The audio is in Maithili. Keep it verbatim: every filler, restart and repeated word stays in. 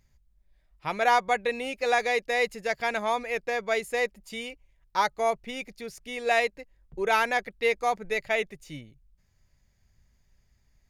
हमरा बड्ड नीक लगैत अछि जखन हम एतय बैसैत छी आ कॉफीक चुस्की लैत उड़ानक टेक ऑफ देखैत छी।